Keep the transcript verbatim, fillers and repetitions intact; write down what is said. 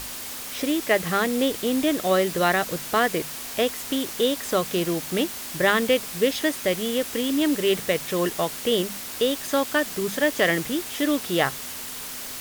श्री प्रधान ने Indian oil द्वारा उत्पादित एक्स पी एक सौ के रूप में ब्रांडेड विश्व स्तरीय प्रीमियम ग्रेड पेट्रोल ऑक्टेन एक सौ का दूसरा चरण भी शुरू किया।